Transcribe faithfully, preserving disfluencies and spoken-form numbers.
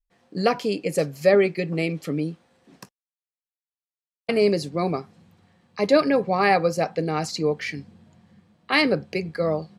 Lucky is a very good name for me. My name is Roma. I don't know why I was at the nasty auction. I am a big girl.